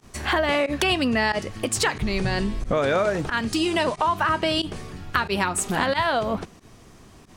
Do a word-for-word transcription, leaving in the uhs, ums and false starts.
Hello, gaming nerd. It's Jack Newman. Oi, oi. And do you know of Abby? Abby Houseman. Hello.